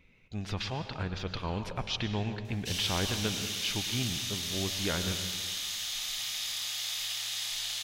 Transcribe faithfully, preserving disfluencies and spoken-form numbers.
Sofort eine Vertrauensabstimmung im entscheidenden Shōgin, wo sie eine